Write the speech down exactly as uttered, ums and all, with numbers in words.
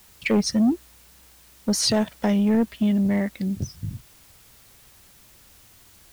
Strassen was staffed by European Americans.